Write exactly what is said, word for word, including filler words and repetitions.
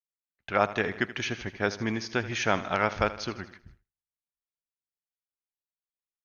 trat der ägyptische Verkehrsminister Hisham Arafat zurück.